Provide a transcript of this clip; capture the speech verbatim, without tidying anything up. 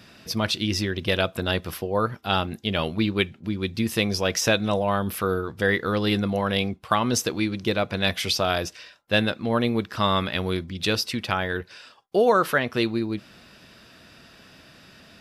It's much easier to get up the night before. Um, you know, we would we would do things like set an alarm for very early in the morning, promise that we would get up and exercise. Then that morning would come and we would be just too tired. Or frankly, we would